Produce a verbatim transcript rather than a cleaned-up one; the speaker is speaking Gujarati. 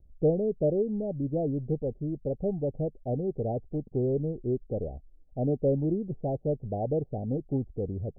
તેણે તરૈનના બીજા યુદ્ધ પછી પ્રથમ વખત અનેક રાજપૂત કુળોને એક કર્યા અને તૈમુરીદ શાસક બાબર સામે કૂચ કરી હતી.